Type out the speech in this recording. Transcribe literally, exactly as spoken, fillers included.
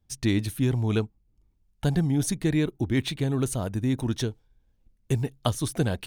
Stage fear മൂലം തന്റെ music career ഉപേക്ഷിക്കാനുള്ള സാധ്യതയെക്കുറിച്ച് എന്നെ അസ്വസ്ഥനാക്കി.